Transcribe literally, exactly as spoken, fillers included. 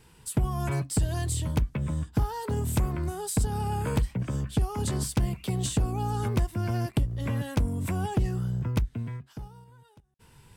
Just want attention. I knew from the start. You're just making sure I'm never getting over you.